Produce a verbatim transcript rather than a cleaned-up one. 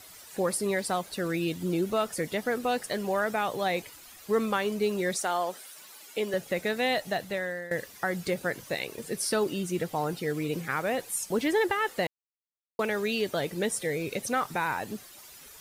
forcing yourself to read new books or different books, and more about like reminding yourself in the thick of it that there are different things. It's so easy to fall into your reading habits, which isn't a bad thing. When I read like mystery, it's not bad.